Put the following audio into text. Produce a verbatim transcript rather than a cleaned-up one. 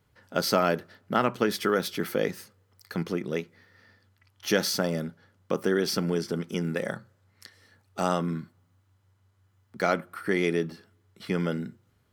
Aside, not a place to rest your faith completely. Just saying, but there is some wisdom in there. Um, God created human